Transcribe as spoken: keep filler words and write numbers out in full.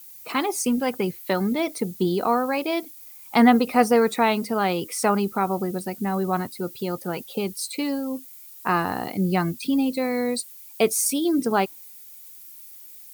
Kinda seemed like they filmed it to be R-rated, and then because they were trying to, like Sony probably was like, "No, we want it to appeal to, like, kids too, uh, and young teenagers." It seemed like